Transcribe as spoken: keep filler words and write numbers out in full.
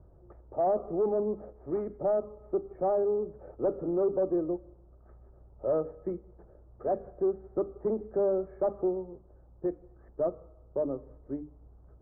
Part woman, three parts a child, let nobody look. Her feet practice the tinker shuffle picked up on a street.